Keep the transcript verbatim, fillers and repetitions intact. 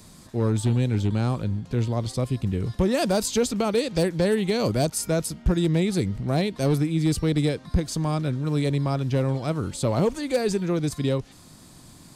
or zoom in or zoom out, and there's a lot of stuff you can do. But yeah, that's just about it. There, there you go. That's that's pretty amazing, right? That was the easiest way to get Pixelmon and really any mod in general ever. So I hope that you guys enjoyed this video.